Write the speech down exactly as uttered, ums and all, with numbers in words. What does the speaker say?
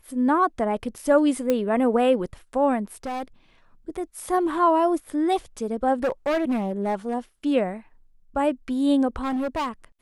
It's not that I could so easily run away with four instead, but that somehow I was lifted above the ordinary level of fear by being upon her back.